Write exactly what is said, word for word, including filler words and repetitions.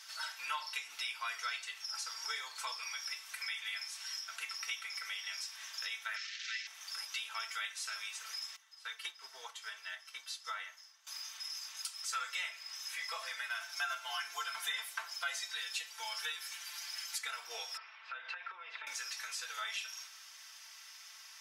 not getting dehydrated. That's a real problem with chameleons and people keeping chameleons. They, they, they dehydrate so easily. So keep the water in there, keep spraying. So again, if you've got him in a melamine wooden viv, basically a chipboard viv, it's going to warp. So take all these things into consideration.